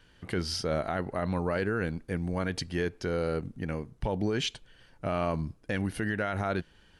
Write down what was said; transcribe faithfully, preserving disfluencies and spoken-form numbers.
because uh, I'm a writer and, and wanted to get, uh, you know, published. Um, and we figured out how to